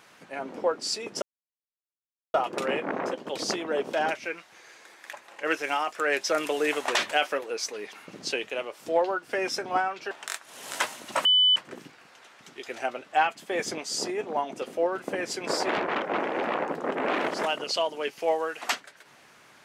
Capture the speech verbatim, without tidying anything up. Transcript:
and port seats operate in typical Sea Ray fashion. Everything operates unbelievably effortlessly. So you can have a forward-facing lounger. You can have an aft-facing seat along with a forward-facing seat. Slide this all the way forward.